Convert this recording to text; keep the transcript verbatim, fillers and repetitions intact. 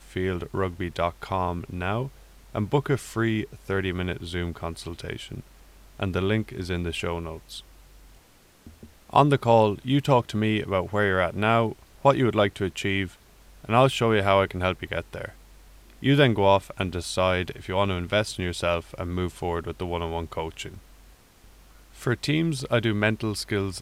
field rugby dot com now and book a free thirty minute Zoom consultation, and the link is in the show notes. On the call, you talk to me about where you're at now, what you would like to achieve, and I'll show you how I can help you get there. You then go off and decide if you want to invest in yourself and move forward with the one-on-one coaching. For teams, I do mental skills